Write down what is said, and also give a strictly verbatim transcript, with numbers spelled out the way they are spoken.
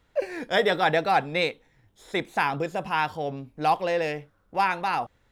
เฮ้ยเดี๋ยวก่อนเดี๋ยวก่อนนี่สิบสามพฤษภาคมล็อกเลยเลยว่างเปล่า